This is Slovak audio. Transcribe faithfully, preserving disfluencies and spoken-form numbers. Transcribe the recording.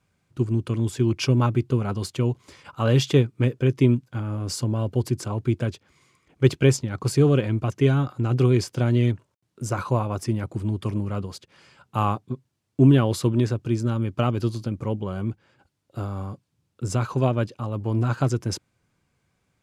tú vnútornú silu, čo má byť tou radosťou. Ale ešte me, predtým uh, som mal pocit sa opýtať, veď presne, ako si hovorí empatia, na druhej strane zachovávať si nejakú vnútornú radosť. A u mňa osobne sa priznám, je práve toto ten problém, uh, zachovávať alebo nachádzať ten